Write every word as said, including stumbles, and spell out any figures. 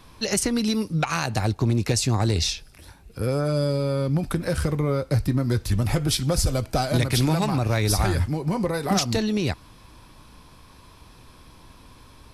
الاسامي اللي بعاد على الكوميونيكاسيون علاش؟ آه ممكن اخر اهتماماتي، ما نحبش المساله بتاع لكن مهم الراي العام. صحيح مهم الراي العام مش تلميع.